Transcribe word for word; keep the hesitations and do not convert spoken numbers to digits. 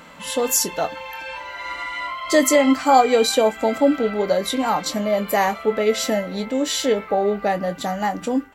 说起的。这件靠右袖缝缝补补的军袄陈列在湖北省宜都市博物馆的展览中，